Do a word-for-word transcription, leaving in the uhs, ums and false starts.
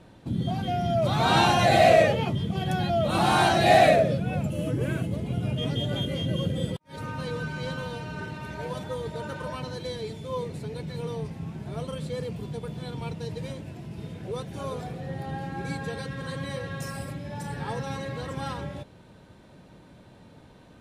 ದೊಡ್ಡ ಪ್ರಮಾಣದಲ್ಲಿ ಹಿಂದೂ ಸಂಘಟನೆಗಳು ನಾವೆಲ್ಲರೂ ಸೇರಿ ಪ್ರತಿಭಟನೆ ಮಾಡ್ತಾ ಇದ್ದೀವಿ. ಇವತ್ತು ಇಡೀ ಜಗತ್ತಿನಲ್ಲಿ ಯಾವುದಾದ್ರೂ ಧರ್ಮ